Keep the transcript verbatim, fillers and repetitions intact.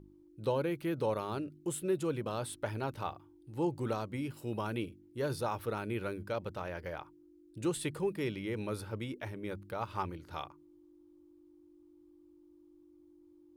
دورے کے دوران اس نے جو لباس پہنا تھا وہ گلابی خوبانی یا زعفرانی رنگ کا بتایا گیا، جو سکھوں کے لیے مذہبی اہمیت کا حامل تھا۔